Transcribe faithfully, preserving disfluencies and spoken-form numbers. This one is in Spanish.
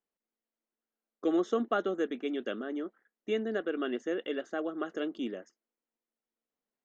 Como son patos de pequeño tamaño, tienden a permanecer en las aguas más tranquilas.